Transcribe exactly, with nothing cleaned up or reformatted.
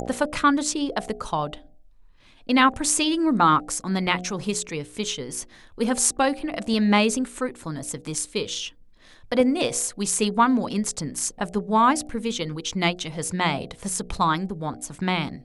The fecundity of the cod. In our preceding remarks on the natural history of fishes, we have spoken of the amazing fruitfulness of this fish. But in this, we see one more instance of the wise provision which nature has made for supplying the wants of man.